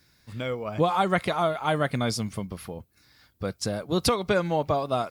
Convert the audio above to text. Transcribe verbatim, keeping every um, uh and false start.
No way. Well, I reckon I, I recognise them from before, but uh, we'll talk a bit more about that